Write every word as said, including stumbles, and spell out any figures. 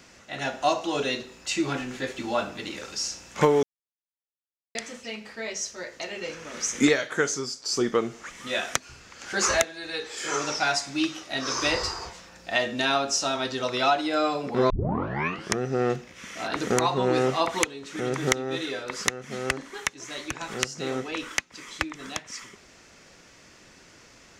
and have uploaded two hundred fifty-one videos. Holy. I have to thank Chris for editing most of it. Yeah, Chris is sleeping. Yeah. Chris edited it over the past week and a bit, and now it's time I did all the audio. We're all mm-hmm. uh, and the problem mm-hmm. with uploading two hundred fifty mm-hmm. videos mm-hmm. is that you have to stay awake to cue the next one.